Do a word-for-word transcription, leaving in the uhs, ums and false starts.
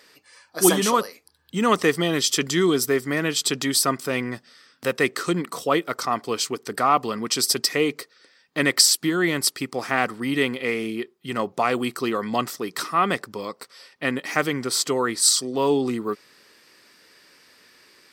Well, you know what? You know what they've managed to do is they've managed to do something that they couldn't quite accomplish with the Goblin, which is to take an experience people had reading a, you know, biweekly or monthly comic book and having the story slowly re-